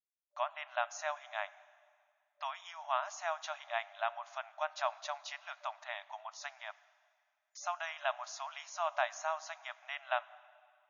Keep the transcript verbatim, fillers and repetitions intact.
Có nên làm ét e o hình ảnh? Tối ưu hóa ét e o cho hình ảnh là một phần quan trọng trong chiến lược tổng thể của một doanh nghiệp. Sau đây là một số lý do tại sao doanh nghiệp nên làm